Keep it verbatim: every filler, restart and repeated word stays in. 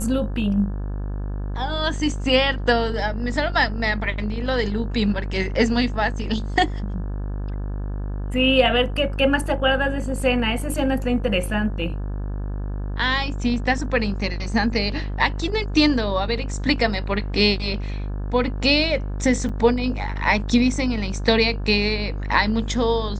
looping. Oh, sí, es cierto. A mí solo me, me aprendí lo de looping porque es muy fácil. Sí, a ver, ¿qué, qué más te acuerdas de esa escena? Esa escena está interesante. Ay, sí, está súper interesante. Aquí no entiendo. A ver, explícame, porque, ¿por qué se suponen, aquí dicen en la historia que hay muchos